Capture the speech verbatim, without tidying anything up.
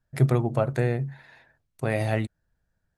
que preocuparte, pues, al